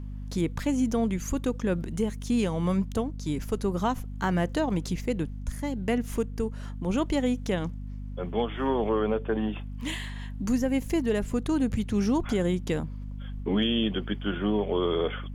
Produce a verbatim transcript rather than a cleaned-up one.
qui est président du photoclub d'Erquy et en même temps qui est photographe amateur mais qui fait de très belles photos. Bonjour Pierrick. Bonjour euh, Nathalie. Vous avez fait de la photo depuis toujours, Pierrick ? Oui, depuis toujours. Euh,